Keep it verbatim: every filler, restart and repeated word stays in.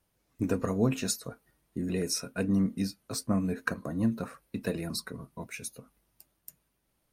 Добровольчество является одним из основных компонентов итальянского общества.